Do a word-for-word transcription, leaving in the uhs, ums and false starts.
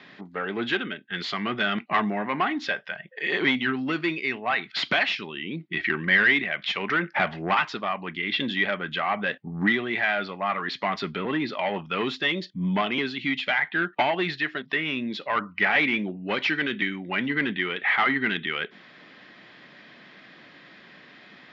very legitimate. And some of them are more of a mindset thing. I mean, you're living a life, especially if you're married, have children, have lots of obligations. You have a job that really has a lot of responsibilities, all of those things. Money is a huge factor. All these different things are guiding what you're going to do, when you're going to do it, how you're going to do it.